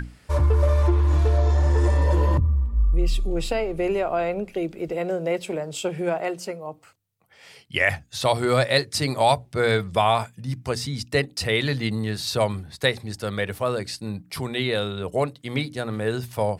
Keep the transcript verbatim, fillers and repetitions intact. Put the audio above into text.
Hvis U S A vælger at angribe et andet NATO-land, så hører alting op. Ja, så hører alting op, øh, var lige præcis den talelinje, som statsminister Mette Frederiksen turnerede rundt i medierne med for